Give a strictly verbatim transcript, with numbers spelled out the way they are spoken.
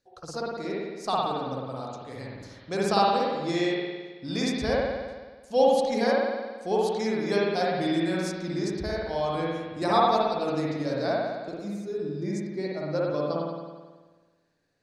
कसरत के सातवें नंबर पर आ चुके हैं। मेरे सामने ये लिस्ट है, फोर्ब्स की है, फोर्ब्स की रियल टाइम बिलियनियर्स की लिस्ट है। और यहाँ पर अगर देख लिया जाए तो इस लिस्ट के अंदर गौतम